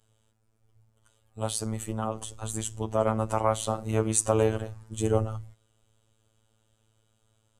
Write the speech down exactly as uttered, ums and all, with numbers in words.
Les semifinals es disputaren a Terrassa i a Vistalegre, Girona.